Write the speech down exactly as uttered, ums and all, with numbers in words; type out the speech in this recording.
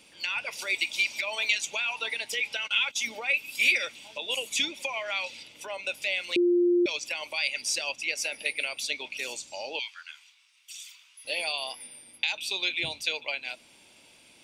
Not afraid to keep going as well. They're going to take down Achi right here. A little too far out from the family. Goes down by himself. T S M picking up single kills all over now. They are absolutely on tilt right now.